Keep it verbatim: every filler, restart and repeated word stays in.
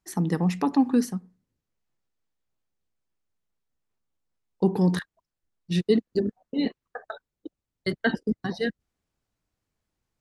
Ça me dérange pas tant que ça. Au contraire, je vais lui demander les tâches ménagères.